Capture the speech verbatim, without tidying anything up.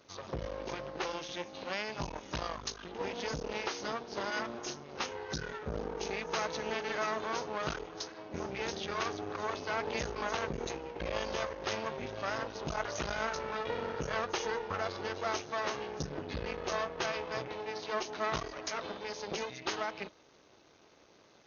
With the bullshit playing on my phone. We just need some time. Keep watching it all unwind. You get yours, of course I get mine. And everything will be fine, so I decide. I'm sick, but I slip, I fall. Sleep all day, baby, it's your call. Like I'm convincing you, you I can.